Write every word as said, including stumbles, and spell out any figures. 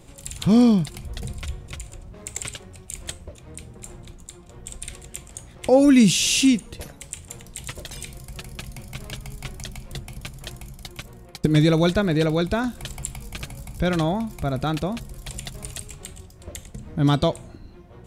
Holy shit. Me dio la vuelta, me dio la vuelta. Pero no, para tanto. Me mató.